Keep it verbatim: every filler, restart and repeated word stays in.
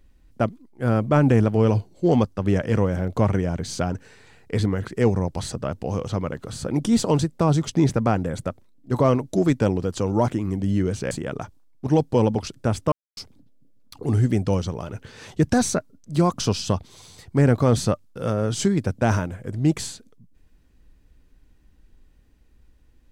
että bändeillä voi olla huomattavia eroja heidän karjäärissään, esimerkiksi Euroopassa tai Pohjois-Amerikassa, niin Kiss on sitten taas yksi niistä bändeistä, joka on kuvitellut, että se on rocking in the U S A siellä. Mutta loppujen lopuksi tämä status on hyvin toisenlainen. Ja tässä jaksossa meidän kanssa äh, syitä tähän, että miksi